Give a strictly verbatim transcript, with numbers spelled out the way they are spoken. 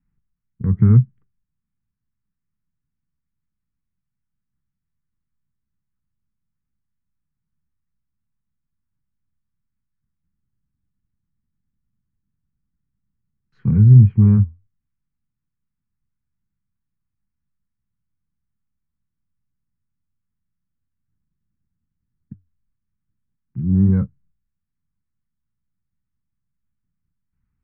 Okay. Das weiß ich nicht mehr. Ja.